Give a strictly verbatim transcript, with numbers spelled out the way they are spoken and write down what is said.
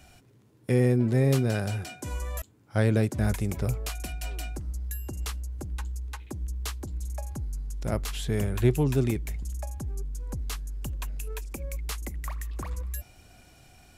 And then uh, highlight natin to. Tapos uh, ripple delete.